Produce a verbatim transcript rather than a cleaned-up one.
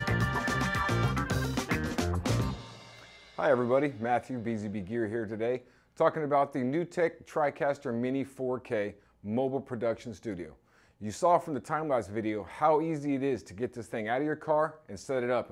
Hi everybody, Matthew, B Z B Gear here today, talking about the NewTek TriCaster Mini four K Mobile Production Studio. You saw from the time-lapse video how easy it is to get this thing out of your car and set it up